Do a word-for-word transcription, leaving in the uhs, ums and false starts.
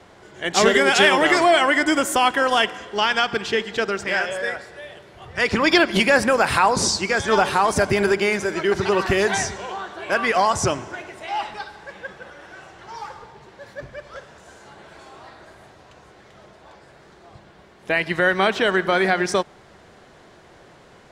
And are we gonna, hey, are we gonna, wait, are we gonna do the soccer like line up and shake each other's hands yeah, yeah, yeah. Hey, can we get a, you guys know the house? You guys know the house at the end of the games that they do for little kids? That'd be awesome. Thank you very much, everybody. Have yourself